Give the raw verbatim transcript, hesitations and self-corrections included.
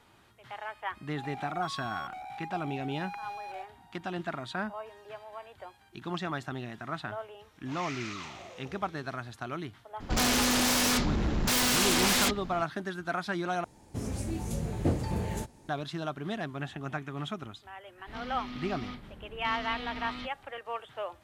De Tarrasa. Desde Tarrasa. ¿Qué tal, amiga mía? Ah, muy bien. ¿Qué tal en Tarrasa? Hoy un día muy bonito. ¿Y cómo se llama esta amiga de Tarrasa? Loli. Loli. ¿En qué parte de Tarrasa está Loli? Por la zona de... Muy bien. Loli, un saludo para las gentes de Tarrasa. Yo la... haber sido la primera en ponerse en contacto con nosotros. Vale, Manolo. Dígame. Te quería dar las gracias por el bolso.